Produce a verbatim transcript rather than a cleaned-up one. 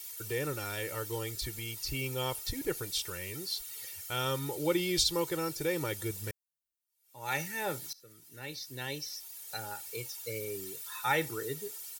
Dan and I are going to be teeing off two different strains. Um, what are you smoking on today, my good man? Oh, I have some nice, nice, uh, it's a hybrid